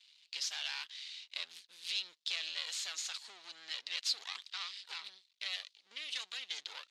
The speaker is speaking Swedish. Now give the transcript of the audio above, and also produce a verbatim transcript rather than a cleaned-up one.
så här eh, vinkelsensation, du vet så. Ja, ja. Mm. Eh, nu jobbar vi då